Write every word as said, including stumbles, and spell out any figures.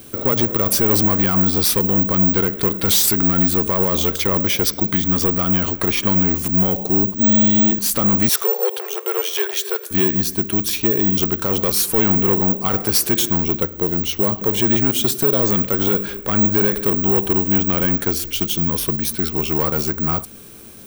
W zakładzie pracy rozmawiamy ze sobą. Pani dyrektor też sygnalizowała, że chciałaby się skupić na zadaniach określonych w M O ku i stanowisko o tym, żeby rozdzielić te dwie instytucje i żeby każda swoją drogą artystyczną, że tak powiem, szła, powzięliśmy wszyscy razem. Także pani dyrektor, było to również na rękę, z przyczyn osobistych złożyła rezygnację.